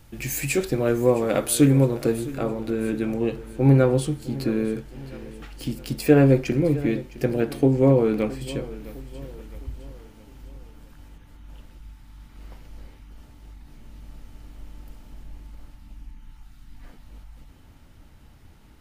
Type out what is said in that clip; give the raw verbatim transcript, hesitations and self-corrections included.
du futur que tu aimerais voir euh, absolument dans ta vie avant de, de mourir. Vraiment une invention qui te, qui, qui te fait rêver actuellement et que tu aimerais trop voir euh, dans le futur.